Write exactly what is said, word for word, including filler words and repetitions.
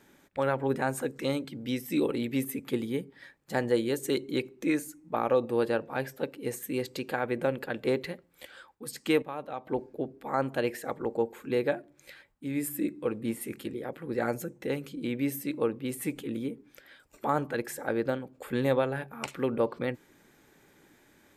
और आप लोग जान सकते हैं कि बीसी और ईबीसी के लिए जान जाइए से इकतीस बारह दो हज़ार बाईस तक एससी एसटी का आवेदन का डेट है। उसके बाद आप लोग को पाँच तारीख से आप लोग को खुलेगा ईबीसी और बीसी के लिए। आप लोग जान सकते हैं कि ईबीसी और बीसी के लिए पाँच तारीख से आवेदन खुलने वाला है। आप लोग डॉक्यूमेंट